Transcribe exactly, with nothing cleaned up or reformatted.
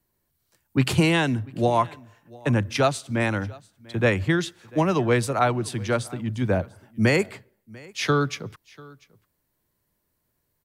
We can walk in a just manner today. Here's one of the ways that I would suggest that you do that. Make church a